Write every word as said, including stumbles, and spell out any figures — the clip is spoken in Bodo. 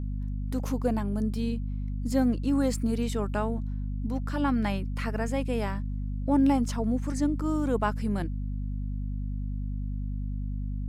दुखु गोनांमोन दि जों इउ एसनि रिसर्टआव बुक खालामनाय थाग्रा जायगाया अनलाइन सावमुफोरजों गोरोबाखैमोन।